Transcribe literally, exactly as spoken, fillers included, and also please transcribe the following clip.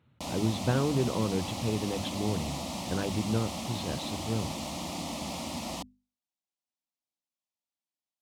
I was bound in honor to pay the next morning, and I did not possess a groat.